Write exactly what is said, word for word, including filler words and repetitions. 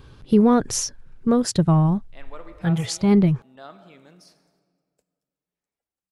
He wants, most of all, understanding.